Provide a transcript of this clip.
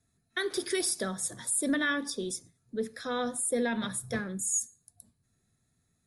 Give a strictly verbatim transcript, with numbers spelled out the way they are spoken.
Antikristos has similarities with Car Sillamus dance.